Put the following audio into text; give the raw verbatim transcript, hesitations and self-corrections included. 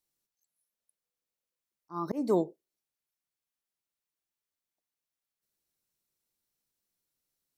Un rideau.